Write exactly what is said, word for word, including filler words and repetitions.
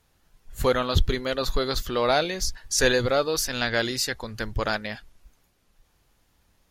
Fueron los primeros Juegos Florales celebrados en la Galicia contemporánea.